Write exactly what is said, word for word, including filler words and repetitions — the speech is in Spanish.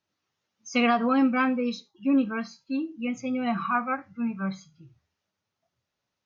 Se graduó en Brandeis University y enseñó en Harvard University.